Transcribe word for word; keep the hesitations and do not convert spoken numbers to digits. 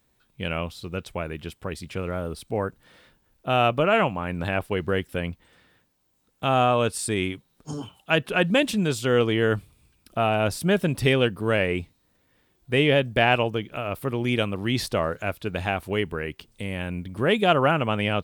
you know, so that's why they just price each other out of the sport. Uh, but I don't mind the halfway break thing. Uh, let's see. I, I'd mentioned this earlier. Uh, Smith and Taylor Gray, they had battled uh, for the lead on the restart after the halfway break, and Gray got around him on the outside.